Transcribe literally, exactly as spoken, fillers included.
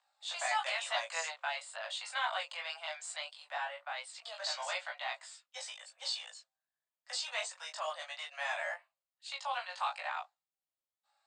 She still gives him likes. good advice, though. She's not, like, giving him snaky bad advice to keep yeah, him away from Dex. Yes, he is. Yes, she is. Because she basically told him it didn't matter. She told him to talk it out.